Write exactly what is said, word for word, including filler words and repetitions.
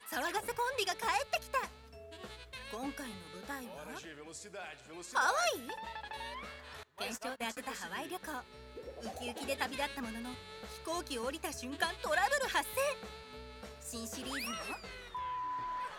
騒がせコンビが帰ってきた。今回の舞台はハワイ。検証で当てたハワイ旅行。ウキウキで旅立ったものの、飛行機を降りた瞬間トラブル発生。新シリーズの